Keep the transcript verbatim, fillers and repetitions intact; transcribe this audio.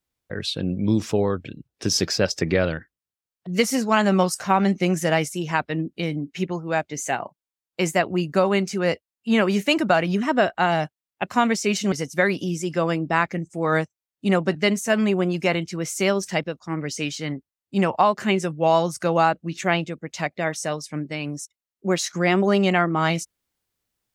and move forward to success together. This is one of the most common things that I see happen in people who have to sell, is that we go into it. You know, you think about it, you have a, a, a conversation where it's very easy going back and forth, you know, but then suddenly when you get into a sales type of conversation, you know, all kinds of walls go up. We're trying to protect ourselves from things. We're scrambling in our minds.